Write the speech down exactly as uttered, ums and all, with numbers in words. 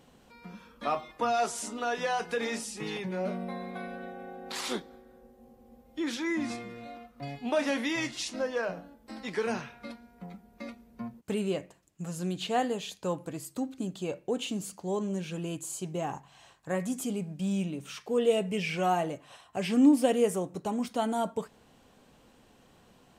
Опасная трясина. И жизнь моя вечная игра. Привет! Вы замечали, что преступники очень склонны жалеть себя? Родители били, в школе обижали, а жену зарезал, потому что она опох...